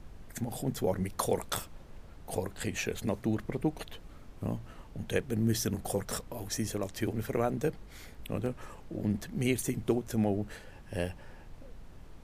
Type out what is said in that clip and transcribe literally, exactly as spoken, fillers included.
zu machen, und zwar mit Kork. Kork ist ein Naturprodukt. Ja, und dort müssen wir Kork als Isolation verwenden. Oder? Und wir sind dort mal äh,